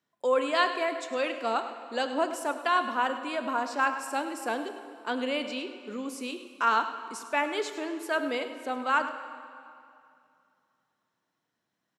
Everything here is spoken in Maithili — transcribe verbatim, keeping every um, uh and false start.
ओड़ियाकेँ छोड़ि कऽ लगभग सबटा भारतीय भाषाक सङ्ग सङ्ग अङ्ग्रेजी, रूसी आ स्पेनिश फिल्मसबमे संवाद